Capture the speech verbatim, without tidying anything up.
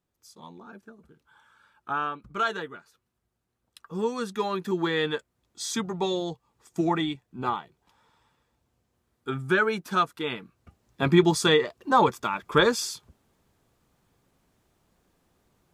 It's on live television. Um, but I digress. Who is going to win Super Bowl forty-nine? A very tough game. And people say, no, it's not, Chris.